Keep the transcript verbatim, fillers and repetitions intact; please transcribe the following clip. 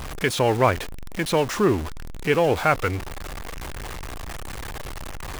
It's all right. It's all true. It all happened.